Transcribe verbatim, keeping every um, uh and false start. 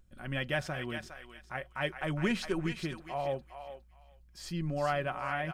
I mean, I guess I would. I, I, I wish that we could all see more eye to eye.